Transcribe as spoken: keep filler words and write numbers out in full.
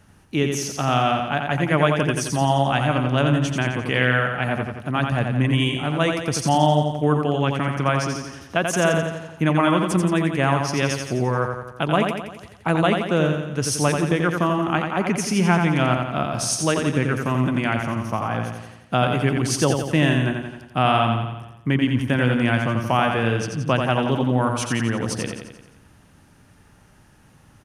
It's, uh, I, I think I like that it's small. I have an eleven inch MacBook Air. I have a, an iPad mini. I like the small, portable electronic devices. That said, you know, when I look at something like the Galaxy S four, I like, I like the, the slightly bigger phone. I, I could see having a, a slightly bigger phone than the iPhone five uh, if it was still thin, um, maybe even thinner than the iPhone five is, but had a little more screen real estate.